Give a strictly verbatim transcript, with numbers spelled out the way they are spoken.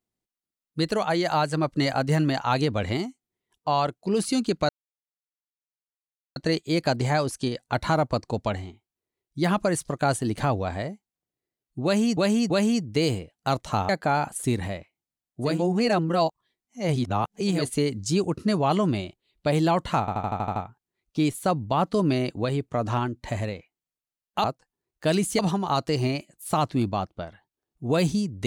मित्रों, आइए आज हम अपने अध्ययन में आगे बढ़ें और कुलुस्सियों की पत्र एक अध्याय उसके अठारह पद को पढ़ें। यहाँ पर इस प्रकार से लिखा हुआ है, वही वही वही देह अर्थात का सिर है, वही से जी उठने वालों में पहला उठा कि सब बातों में वही प्रधान ठहरे। अब कलीसिया हम आते हैं सातवीं बात पर, वही